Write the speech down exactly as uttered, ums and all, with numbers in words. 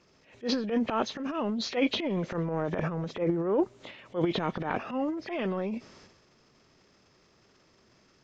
This has been Thoughts from Home. Stay tuned for more of At Home with Debbie Rule, where we talk about home, family,